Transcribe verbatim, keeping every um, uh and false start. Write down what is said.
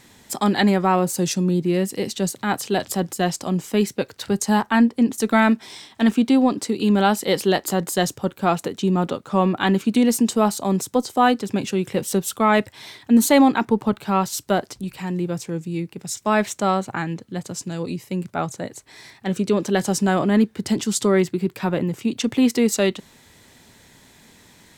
on any of our social medias. It's just at Let's Add Zest on Facebook, Twitter and Instagram. And if you do want to email us, it's let's add zest podcast at gmail dot com. And if you do listen to us on Spotify, just make sure you click subscribe, and the same on Apple Podcasts, but you can leave us a review, give us five stars and let us know what you think about it. And if you do want to let us know on any potential stories we could cover in the future, please do so.